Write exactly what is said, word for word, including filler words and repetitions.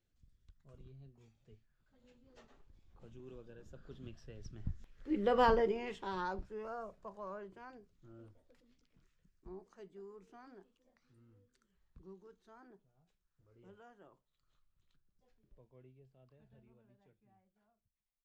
और ये है गुप्ते, खजूर वगैरह सब कुछ मिक्स है इसमें। पिल्ला वाले ने साग से पकौड़े सन, खजूर सन, गुगुत सन, बढ़िया। पकौड़ी के साथ है हरी वाली चटनी।